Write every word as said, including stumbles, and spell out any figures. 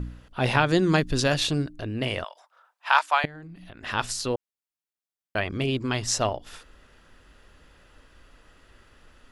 I have in my possession a nail, half iron and half silver, I made myself.